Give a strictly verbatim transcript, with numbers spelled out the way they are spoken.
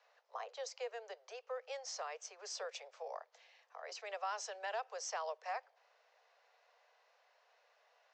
might just give him the deeper insights he was searching for. Hari Srinivasan met up with Salopek.